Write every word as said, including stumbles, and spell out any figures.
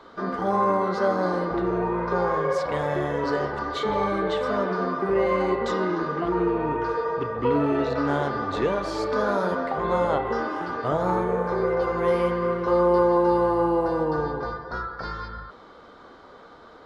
Cause I do, my skies have changed from grey to blue, but blue's not just a color on the rainbow.